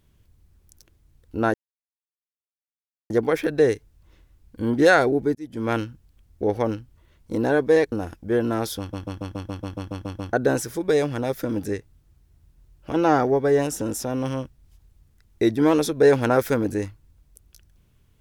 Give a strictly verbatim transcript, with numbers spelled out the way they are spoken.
Na yɛbɔhwɛ dɛ mbea a wobedzi dwuma no wɔ hɔ no, nyinara bɛyɛ na ber no aso. Adansifo bɛyɛ hɔn afɛmdze. Hɔn a wɔbɛyɛ nsensan no ho edwuma no nso bɛyɛ hɔn afɛmdze.